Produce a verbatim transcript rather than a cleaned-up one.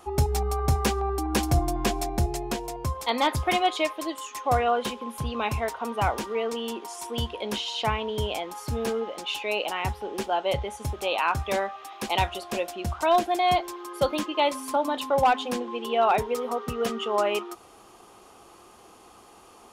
And that's pretty much it for the tutorial. As you can see, my hair comes out really sleek and shiny and smooth and straight, and I absolutely love it. This is the day after, and I've just put a few curls in it. So thank you guys so much for watching the video. I really hope you enjoyed.